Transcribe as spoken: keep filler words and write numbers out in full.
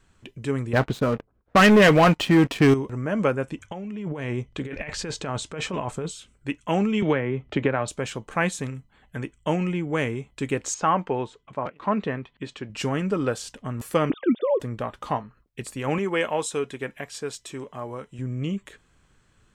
doing the episode. Finally, I want you to remember that the only way to get access to our special offers, the only way to get our special pricing, and the only way to get samples of our content is to join the list on firm consulting dot com. It's the only way also to get access to our unique